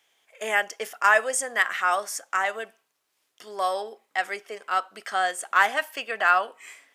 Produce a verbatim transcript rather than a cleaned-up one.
And if I was in that house, I would blow everything up because I have figured out